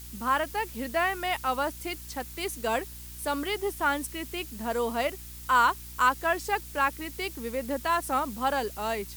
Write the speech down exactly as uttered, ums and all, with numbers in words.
भारतक हृदयमे अवस्थित छत्तीसगढ़ समृद्ध सांस्कृतिक धरोहरि आ आकर्षक प्राकृतिक विविधतासँ भरल अछि।